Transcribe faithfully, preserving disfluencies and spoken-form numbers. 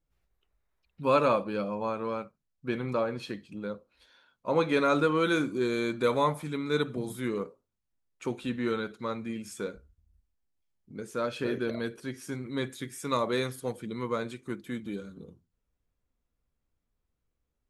Var abi ya, var var. Benim de aynı şekilde. Ama genelde böyle e, devam filmleri bozuyor. Çok iyi bir yönetmen değilse. Mesela şeyde Öyle. Matrix'in Matrix'in abi en son filmi bence kötüydü yani.